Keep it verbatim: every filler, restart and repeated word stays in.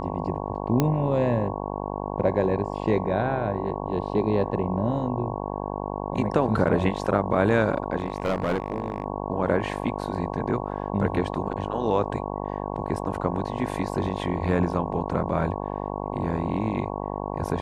dividido por turma ou é pra galera chegar, já, já chega já treinando? Como Então, é que cara, a funciona? gente trabalha, a gente trabalha com, com horários fixos, entendeu? Para que as Uhum. turmas não lotem, porque senão fica muito difícil a gente realizar um bom trabalho. E aí, essas